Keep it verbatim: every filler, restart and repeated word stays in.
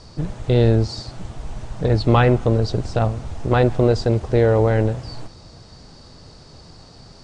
is is mindfulness itself, mindfulness and clear awareness.